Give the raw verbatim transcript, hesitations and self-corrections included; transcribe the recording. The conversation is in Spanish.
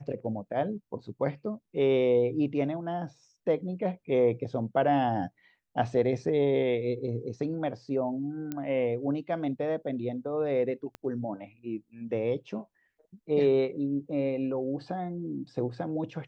como tal, por supuesto, eh, y tiene unas técnicas que, que son para hacer ese, e- e- esa inmersión eh, únicamente dependiendo de, de tus pulmones. Y de hecho, Ya. eh, l- eh, lo usan, se usa mucho